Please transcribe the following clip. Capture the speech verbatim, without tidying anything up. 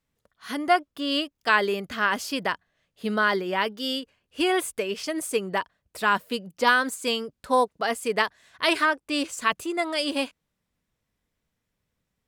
ꯍꯟꯗꯛꯀꯤ ꯀꯥꯂꯦꯟꯊꯥ ꯑꯁꯤꯗ ꯍꯤꯃꯥꯂꯌꯒꯤ hill ꯁ꯭ꯇꯦꯁꯟꯁꯤꯡꯗ traffic ꯖꯥꯝꯁꯤꯡ ꯊꯣꯛꯄ ꯑꯁꯤꯗ ꯑꯩꯍꯥꯛꯇꯤ ꯁꯥꯊꯤꯅ ꯉꯛꯏꯍꯦ!